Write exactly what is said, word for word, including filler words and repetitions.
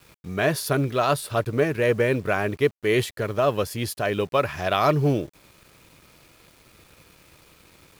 میں سن گلاس ہٹ میں ریے بین برانڈ کے پیش کردہ وسیع اسٹائلوں پر حیران ہوں۔